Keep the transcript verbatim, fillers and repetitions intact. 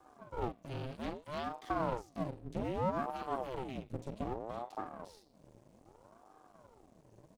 Particular matters.